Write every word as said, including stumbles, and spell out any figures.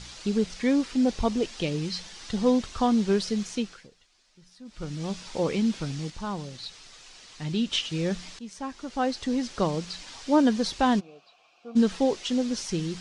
he withdrew from the public gaze to hold converse in secret with supernal or infernal powers, and each year he sacrificed to his gods one of the Spaniards whom the fortune of the sea